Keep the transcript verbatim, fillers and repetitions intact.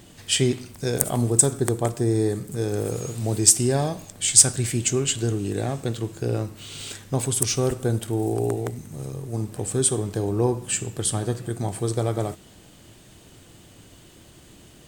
Și am învățat pe de-o parte modestia și sacrificiul și dăruirea, pentru că nu a fost ușor pentru un profesor, un teolog și o personalitate precum a fost Gala Gala